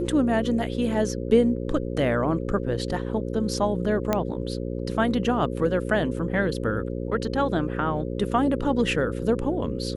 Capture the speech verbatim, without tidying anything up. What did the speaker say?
to imagine that he has been put there on purpose to help them solve their problems, to find a job for their friend from Harrisburg, or to tell them how to find a publisher for their poems.